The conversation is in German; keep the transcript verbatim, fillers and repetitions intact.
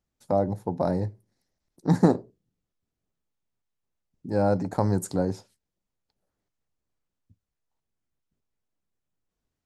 Fragen vorbei. Ja, die kommen jetzt gleich.